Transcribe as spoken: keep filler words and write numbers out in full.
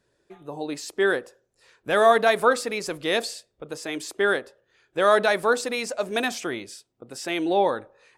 the Holy Spirit. There are diversities of gifts, but the same Spirit. There are diversities of ministries, but the same Lord.